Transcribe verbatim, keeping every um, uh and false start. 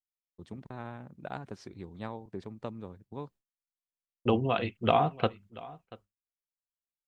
của chúng ta đã thật sự hiểu nhau từ trong tâm rồi, đúng không? Đúng vậy, đó thật